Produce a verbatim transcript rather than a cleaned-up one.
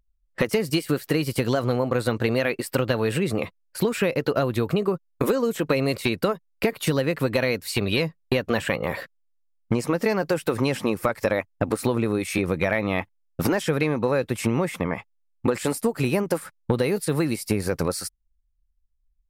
Хотя здесь вы встретите главным образом примеры из трудовой жизни, слушая эту аудиокнигу, вы лучше поймете и то, как человек выгорает в семье и отношениях. Несмотря на то, что внешние факторы, обусловливающие выгорание, в наше время бывают очень мощными, большинству клиентов удается вывести из этого состояния.